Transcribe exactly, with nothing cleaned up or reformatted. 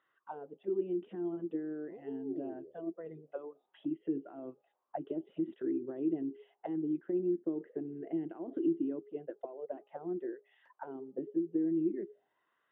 uh, the Julian calendar and uh, celebrating those pieces of, I guess, history, right? And and the Ukrainian folks and, and also Ethiopian that follow that calendar, um, this is their New Year's